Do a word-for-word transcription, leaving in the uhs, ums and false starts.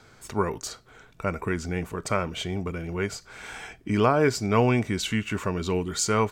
throat. Kind of crazy name for a time machine, but anyways. Elias, knowing his future from his older self,